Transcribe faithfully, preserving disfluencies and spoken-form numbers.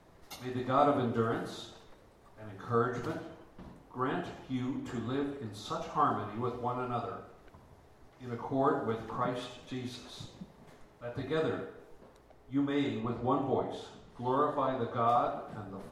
May the God of endurance and encouragement grant you to live in such harmony with one another, in accord with Christ Jesus, that together you may with one voice glorify the God and the